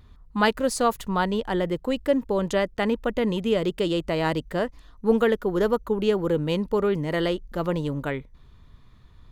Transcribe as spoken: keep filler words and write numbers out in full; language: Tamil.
மைக்ரோசாஃப்ட் மனி அல்லது குய்க்கன் போன்ற தனிப்பட்ட நிதி அறிக்கையை தயாரிக்க உங்களுக்கு உதவக்கூடிய ஒரு மென்பொருள் நிரலை கவனியுங்கள்.